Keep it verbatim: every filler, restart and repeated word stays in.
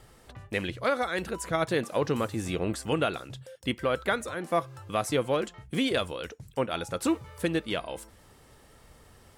Nämlich eure Eintrittskarte ins Automatisierungswunderland. Deployt ganz einfach, was ihr wollt, wie ihr wollt. Und alles dazu findet ihr auf